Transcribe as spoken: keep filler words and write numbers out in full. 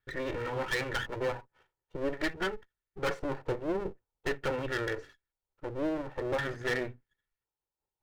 ليه؟ إن هو هينجح نجاح كبير جدا، بس محتاجين التمويل اللازم. فدي نحلها إزاي؟